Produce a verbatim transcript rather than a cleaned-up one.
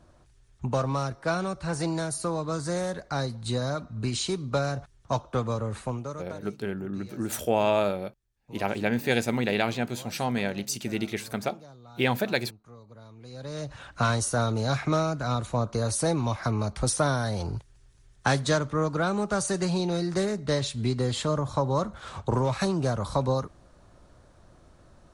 Bormarkan Tazina Sowabazer Aja Bishibar October Fondor. Le, le, le, le froid. Euh, il, a, il a même fait récemment, il a élargi un peu son champ, mais euh, les psychédéliques, les choses comme ça. Et en fait, la question. Ajar programu tase dehino ilde desh bideshor khobor rohingya khobor